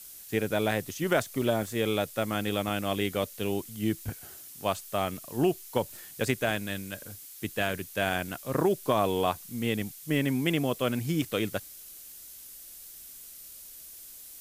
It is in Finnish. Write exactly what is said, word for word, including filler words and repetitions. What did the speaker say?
Siirretään lähetys Jyväskylään, siellä tämän illan ainoa liigaottelu Jyp vastaan Lukko, ja sitä ennen pitäydytään Rukalla, mieni, mieni, minimuotoinen hiihtoilta.